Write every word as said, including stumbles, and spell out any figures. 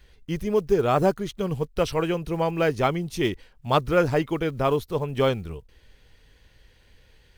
ইতিমধ্যে রাধাকৃষ্ণন হত্যা ষড়যন্ত্র মামলায় জামিন চেয়ে মাদ্রাজ হাইকোর্টের দ্বারস্থ হন জয়েন্দ্র।